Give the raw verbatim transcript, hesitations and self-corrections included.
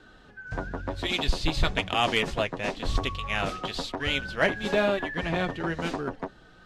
So you just see something obvious like that just sticking out, it just screams, write me down, you're gonna have to remember.